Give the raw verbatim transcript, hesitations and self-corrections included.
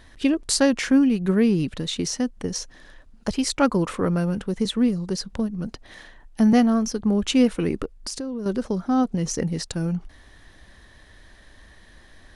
She looked so truly grieved as she said this, that he struggled for a moment with his real disappointment, and then answered more cheerfully, but still with a little hardness in his tone,